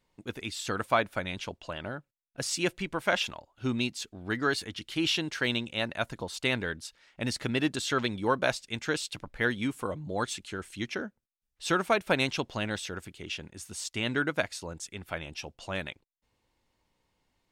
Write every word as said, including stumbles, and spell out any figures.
with a certified financial planner, a C F P professional who meets rigorous education, training, and ethical standards and is committed to serving your best interests to prepare you for a more secure future? Certified Financial Planner certification is the standard of excellence in financial planning.